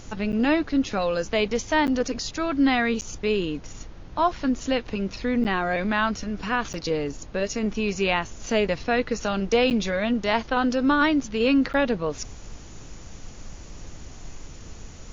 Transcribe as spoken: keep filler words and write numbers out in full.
having no control as they descend at extraordinary speeds, often slipping through narrow mountain passages, but enthusiasts say the focus on danger and death undermines the incredible